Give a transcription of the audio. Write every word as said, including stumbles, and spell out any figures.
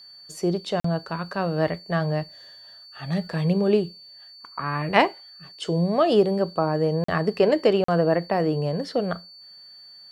சிரித்தாங்க, காக்காவை விரட்டினாங்க. ஆனால் கனிமொழி, அட சும்மா இருங்கப்பா, அது என்ன, அதுக்கு என்ன தெரியும், அதை விரட்டாதீங்கன்னு சொன்னான்.